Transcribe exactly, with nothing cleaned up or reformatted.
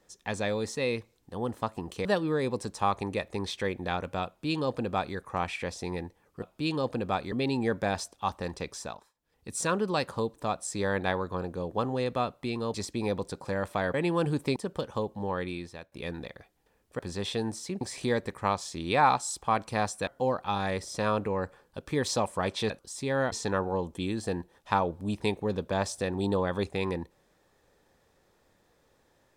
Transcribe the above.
As I always say, no one fucking cares. That we were able to talk and get things straightened out about being open about your cross-dressing and being open about your remaining your best authentic self. It sounded like Hope thought Sierra and I were going to go one way about being open, just being able to clarify, or anyone who thinks to put Hope more at ease at the end there. For positions, seems here at the Cross Yes podcast that or I sound or appear self-righteous, Sierra in our worldviews and how we think we're the best and we know everything, and